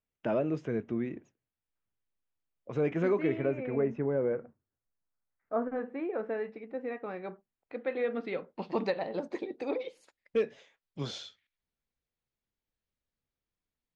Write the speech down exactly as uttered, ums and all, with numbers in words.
¿Estaban los Teletubbies? O sea, de que es Pues algo que dijeras de que, güey, sí. sí voy a ver. O sea, sí, o sea, de chiquita sí era como, de que, ¿qué peli vemos? Y yo, pues ponte la de los Teletubbies. Pues,